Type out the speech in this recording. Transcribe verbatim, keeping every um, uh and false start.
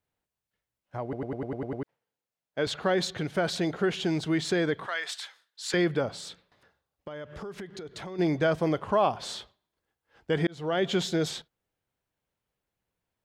How we, we, we, we, we, as Christ-confessing Christians, we say that Christ saved us by a perfect atoning death on the cross, that his righteousness